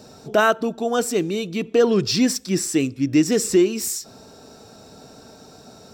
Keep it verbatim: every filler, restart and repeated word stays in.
Contato com a CEMIG pelo Disque cento e dezesseis